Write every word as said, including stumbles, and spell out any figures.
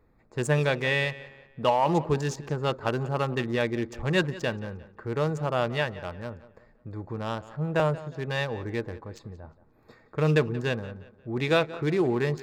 제 생각에 너무 고지식해서 다른 사람들 이야기를 전혀 듣지 않는 그런 사람이 아니라면 누구나 상당한 수준에 오르게 될 것입니다. 그런데 문제는 우리가 그리 오랜